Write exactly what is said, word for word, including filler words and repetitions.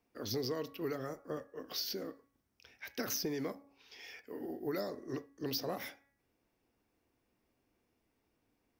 غزنزرت ولا حتى السينما ولا المسرح.